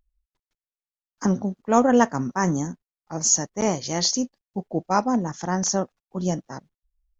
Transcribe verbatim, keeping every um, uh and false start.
En concloure la campanya, el Setè Exèrcit ocupava la França Oriental.